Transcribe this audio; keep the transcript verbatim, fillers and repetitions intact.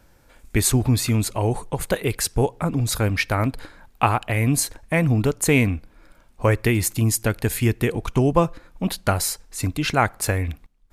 Besuchen Sie uns auch auf der Expo an unserem Stand A eins hundertzehn. Heute ist Dienstag, der vierte Oktober, und das sind die Schlagzeilen.